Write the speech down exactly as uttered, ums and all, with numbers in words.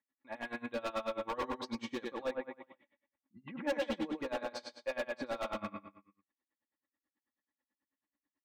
and uh, rogues and shit, but like, you can actually look at, at um,